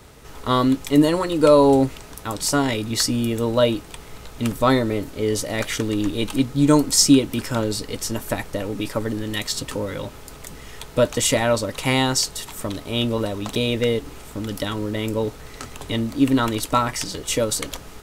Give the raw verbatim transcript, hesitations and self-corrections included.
Um, and then when you go outside, you see the light environment is actually, it, it you don't see it because it's an effect that will be covered in the next tutorial. But the shadows are cast from the angle that we gave it, from the downward angle, and even on these boxes it shows it.